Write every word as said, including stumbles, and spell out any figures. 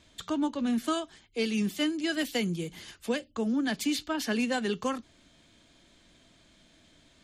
Cómo comenzó el incendio de Cenlle. Fue con una chispa salida del corte